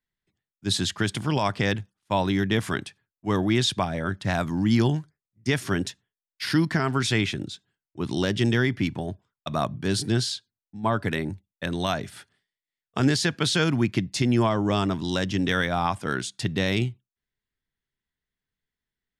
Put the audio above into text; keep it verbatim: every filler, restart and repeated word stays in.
This is Christopher Lochhead, Follow Your Different, where we aspire to have real, different, true conversations with legendary people about business, marketing, and life. On this episode, we continue our run of legendary authors. Today,